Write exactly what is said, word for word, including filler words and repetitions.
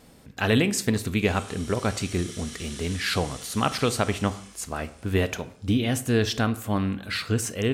Alle Links findest du wie gehabt im Blogartikel und in den Shownotes. Zum Abschluss habe ich noch zwei Bewertungen. Die erste stammt von Schriss elf.